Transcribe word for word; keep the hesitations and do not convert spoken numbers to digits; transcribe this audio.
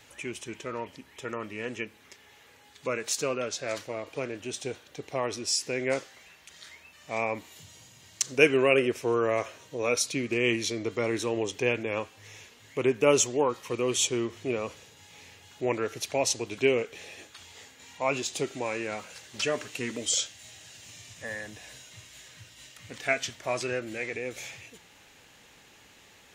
choose to turn on the, turn on the engine. But it still does have uh, plenty just to, to power this thing up. Um, they've been running it for uh, the last two days, and the battery's almost dead now. But it does work for those who, you know, wonder if it's possible to do it. I just took my uh, jumper cables and attach it positive, negative,